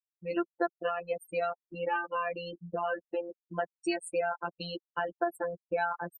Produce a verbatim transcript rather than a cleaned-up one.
विलुप्तप्रायस्य मीरावाड़ी dolphin मत्स्यस्य अपि अल्पसंख्या अस्ति।